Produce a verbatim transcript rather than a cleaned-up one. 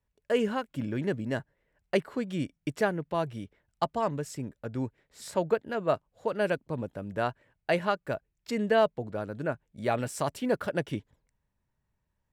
ꯑꯩꯍꯥꯛꯀꯤ ꯂꯣꯏꯅꯕꯤꯅ ꯑꯩꯈꯣꯏꯒꯤ ꯏꯆꯥꯅꯨꯄꯥꯒꯤ ꯑꯄꯥꯝꯕꯁꯤꯡ ꯑꯗꯨ ꯁꯧꯒꯠꯅꯕ ꯍꯣꯠꯅꯔꯛꯄ ꯃꯇꯝꯗ ꯑꯩꯍꯥꯛꯀ ꯆꯤꯟꯗꯥ-ꯄꯥꯎꯗꯥꯅꯗꯨꯅ ꯌꯥꯝꯅ ꯁꯥꯊꯤꯅ ꯈꯠꯅꯈꯤ ꯫